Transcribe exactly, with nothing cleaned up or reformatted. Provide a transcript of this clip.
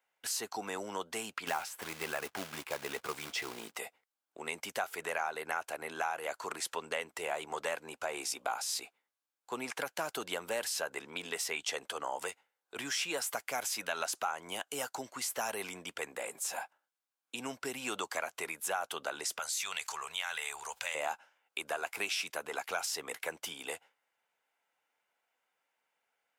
come uno dei pilastri della Repubblica delle Province Unite, un'entità federale nata nell'area corrispondente ai moderni Paesi Bassi. Con il Trattato di Anversa del milleseicentonove riuscì a staccarsi dalla Spagna e a conquistare l'indipendenza. In un periodo caratterizzato dall'espansione coloniale europea e dalla crescita della classe mercantile,